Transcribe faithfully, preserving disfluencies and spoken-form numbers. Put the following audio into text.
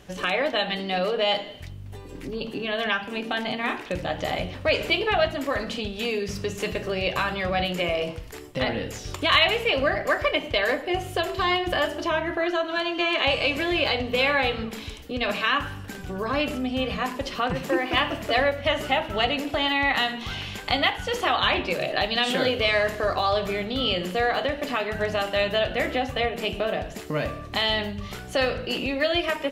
Just hire them and know that, you know, they're not gonna be fun to interact with that day. Right, think about what's important to you specifically on your wedding day. There I, it is. Yeah, I always say we're, we're kind of therapists sometimes as photographers on the wedding day. I, I really, I'm there, I'm, you know, half bridesmaid, half photographer, half therapist, half wedding planner. Um, and that's just how I do it. I mean, I'm sure. really there for all of your needs. There are other photographers out there that they're just there to take photos. Right. Um, so you really have to